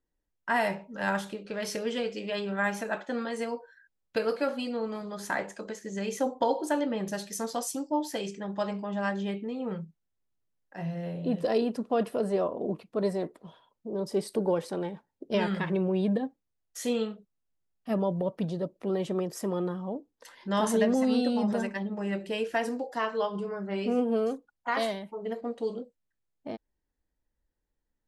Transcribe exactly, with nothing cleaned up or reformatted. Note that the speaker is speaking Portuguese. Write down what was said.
Ah, é, eu acho que, que vai ser o jeito, e aí vai se adaptando, mas eu, pelo que eu vi no, no, no site que eu pesquisei, são poucos alimentos, acho que são só cinco ou seis que não podem congelar de jeito nenhum. E É... aí tu pode fazer, ó, o que, por exemplo, não sei se tu gosta, né? É a carne Hum, moída, sim. é uma boa pedida pro planejamento semanal. Nossa, Carne deve ser muito bom fazer moída, carne moída, porque aí faz um bocado logo de uma vez. uhum, Fantástico, é. combina com tudo.